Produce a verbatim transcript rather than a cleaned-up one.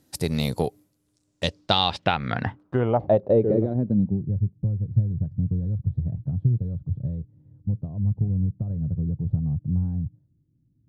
niinku, että taas tämmönen. Kyllä. Et eikä eikä heitä niinku, ja sit toisen sen lisäksi niinku, ja joskus siihen ehkä on syytä, joskus ei. Mutta mä kuulin niitä tarinoita, kun joku sanoo, että mä en